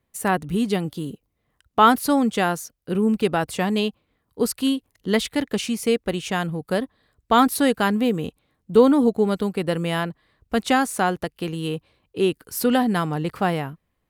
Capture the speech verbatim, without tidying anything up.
ساتھ بھی جنگ کی پانچ سو انچاس روم کے بادشاہ نے اس کی لشکر کشی سے پریشان ہو کر پانچ سو اکانوے میں دونوں حکومتوں کے درمیان پنچاس سال تک کے لیے ایک صلح نامہ لکھوایا ۔